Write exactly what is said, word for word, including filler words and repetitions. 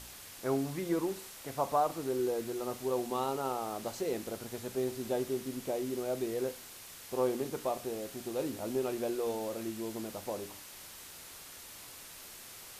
è un virus che fa parte del- della natura umana da sempre, perché se pensi già ai tempi di Caino e Abele, probabilmente parte tutto da lì, almeno a livello religioso metaforico.